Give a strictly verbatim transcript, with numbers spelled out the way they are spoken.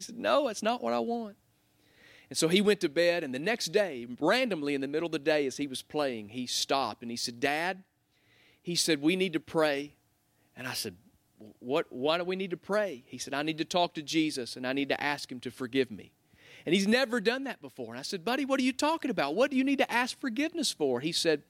said, no, it's not what I want. And so he went to bed, and the next day, randomly in the middle of the day as he was playing, he stopped and he said, Dad, he said, we need to pray. And I said, what? Why do we need to pray? He said, I need to talk to Jesus and I need to ask him to forgive me. And he's never done that before. And I said, buddy, what are you talking about? What do you need to ask forgiveness for? He said,